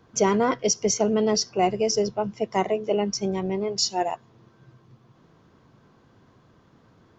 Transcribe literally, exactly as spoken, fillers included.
Jana, especialment els clergues, es van fer càrrec de l'ensenyament en sòrab.